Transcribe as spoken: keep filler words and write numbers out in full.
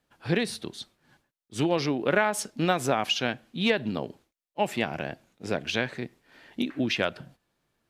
Chrystus złożył raz na zawsze jedną ofiarę za grzechy i usiadł